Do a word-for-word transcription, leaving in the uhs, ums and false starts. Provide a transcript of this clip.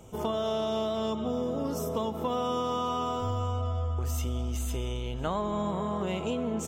मुस्तफा उसी से नौ